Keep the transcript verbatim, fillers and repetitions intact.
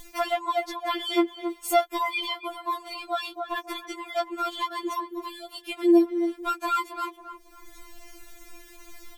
സർക്കാരിലെ